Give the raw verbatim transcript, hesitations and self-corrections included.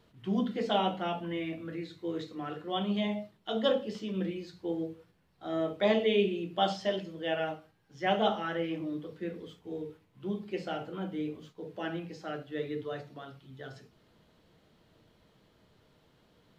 दूध के साथ आपने मरीज़ को इस्तेमाल करवानी है। अगर किसी मरीज़ को पहले ही पस सेल्स वगैरह ज़्यादा आ रहे हों तो फिर उसको दूध के साथ ना दे, उसको पानी के साथ जो है ये दवा इस्तेमाल की जा सकती है।